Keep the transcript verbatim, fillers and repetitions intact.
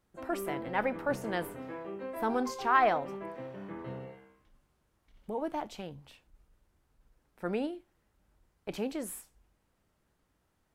person, and every person is someone's child, what would that change? For me, it changes